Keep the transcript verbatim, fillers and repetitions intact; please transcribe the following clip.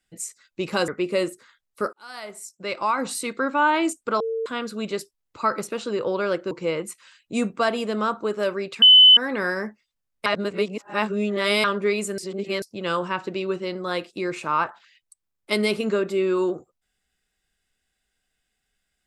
because because for us, they are supervised, but a lot of times we just part, especially the older, like the kids, you buddy them up with a returner boundaries and, you know, have to be within like earshot, and they can go do